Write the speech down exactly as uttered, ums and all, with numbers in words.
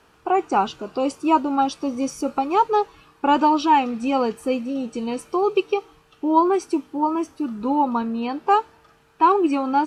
протяжка. То есть я думаю, что здесь все понятно. Продолжаем делать соединительные столбики полностью-полностью до момента, там, где у нас